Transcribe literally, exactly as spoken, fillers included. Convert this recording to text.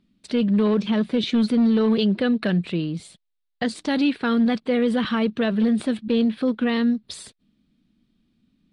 ignored health issues in low-income countries. A study found that there is a high prevalence of painful cramps,